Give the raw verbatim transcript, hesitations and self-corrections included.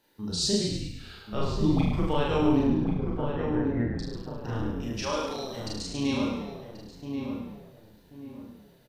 the city, of whom we provide our own, we provide our own um, enjoyable, entertaining, entertaining